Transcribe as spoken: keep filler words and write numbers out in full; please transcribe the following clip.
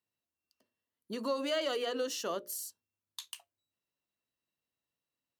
You go wear your yellow shorts?